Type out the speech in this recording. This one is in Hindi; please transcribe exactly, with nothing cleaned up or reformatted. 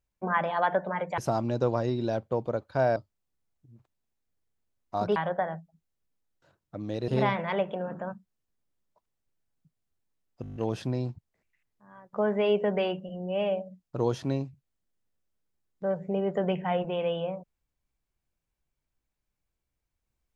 तुम्हारे आवा तो तुम्हारे चारों सामने तो भाई लैपटॉप रखा है। आ, चारों तरफ अब मेरे दिख रहा है ना, लेकिन वो तो रोशनी आंखों से ही तो देखेंगे। रोशनी रोशनी भी तो दिखाई दे रही है।